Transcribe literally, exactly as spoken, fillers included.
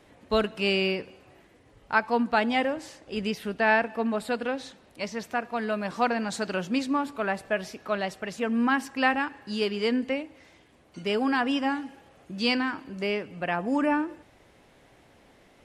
porque acompañaros y disfrutar con vosotros es estar con lo mejor de nosotros mismos, con la, con la expresión más clara y evidente de una vida llena de bravura,